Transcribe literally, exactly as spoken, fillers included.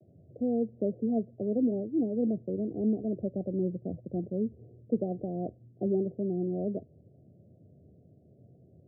kids, so she has a little more, you know, a little more freedom. I'm not going to pick up and move across the country because I've got a wonderful nine-year-old that